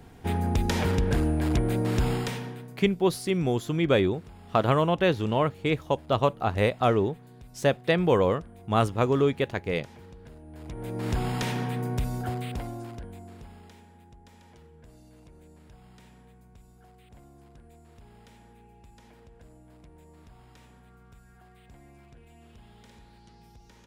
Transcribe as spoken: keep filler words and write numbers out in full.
দক্ষিণ-পশ্চিম মৌচুমী বায়ু সাধাৰণতে জুনৰ শেষ সপ্তাহত আহে আৰু ছেপ্টেম্বৰৰ মাজভাগলৈকে থাকে।